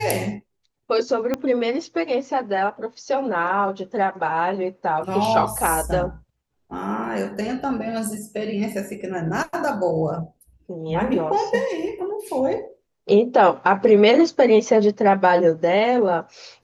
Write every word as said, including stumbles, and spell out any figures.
quê? Foi sobre a primeira experiência dela profissional, de trabalho e tal. Fiquei chocada. Nossa, ah, eu tenho também umas experiências assim que não é nada boa. Minha Mas me conta nossa. aí, como foi? Então, a primeira experiência de trabalho dela.